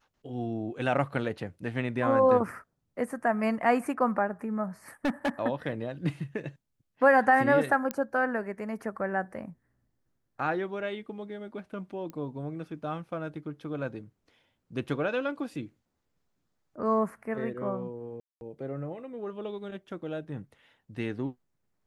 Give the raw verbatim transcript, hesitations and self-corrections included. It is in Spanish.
Uh, el arroz con leche, definitivamente. Uf, eso también, ahí sí compartimos. Oh, genial. Bueno, también me Sí, gusta eh, mucho todo lo que tiene chocolate. ah, yo por ahí como que me cuesta un poco, como que no soy tan fanático del chocolate. De chocolate blanco sí, Uf, qué rico. pero, pero no, no me vuelvo loco con el chocolate. De dulce.